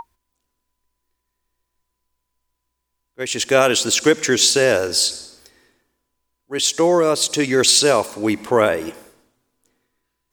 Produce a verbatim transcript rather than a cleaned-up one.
Gracious God, as the Scripture says, restore us to yourself, we pray.